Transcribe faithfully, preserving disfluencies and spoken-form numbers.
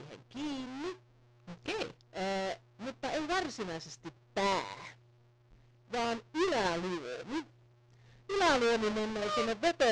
siihen kiinni. Okei. Ää, mutta ei varsinaisesti pää, vaan yläluomi. Yläluomi menee sinne veteen.